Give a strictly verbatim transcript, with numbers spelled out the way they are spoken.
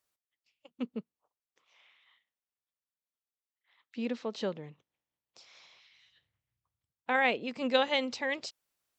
Beautiful children. All right, you can go ahead and turn to